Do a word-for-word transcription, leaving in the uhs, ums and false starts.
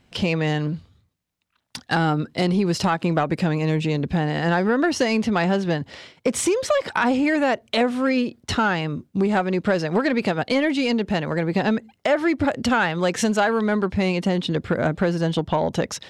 came in, um, and he was talking about becoming energy independent. And I remember saying to my husband, it seems like I hear that every time we have a new president. We're going to become energy independent. We're going to become every time, like since I remember paying attention to pre- uh, presidential politics.